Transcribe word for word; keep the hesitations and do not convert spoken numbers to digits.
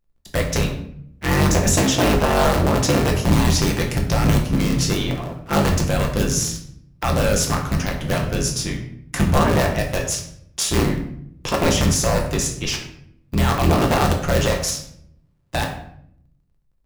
expecting. And essentially they're wanting the community, the Cardano community of other developers, other smart contract developers to combine their efforts to publish and solve this issue. Now, a lot of the other projects that